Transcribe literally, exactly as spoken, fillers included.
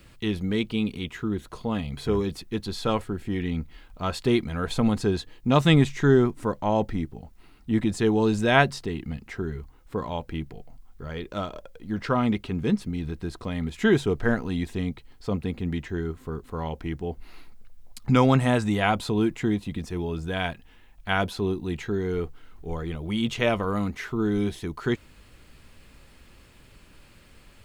is making a truth claim. So it's it's a self-refuting uh, statement. Or if someone says, nothing is true for all people, you could say, well, is that statement true for all people, right? Uh, you're trying to convince me that this claim is true, so apparently you think something can be true for, for all people. No one has the absolute truth. You can say, well, is that absolutely true? Or, you know, we each have our own truth. So Christians